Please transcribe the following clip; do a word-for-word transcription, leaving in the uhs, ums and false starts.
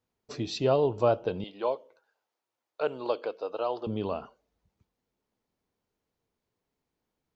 Oficial va tenir lloc en la catedral de Milà.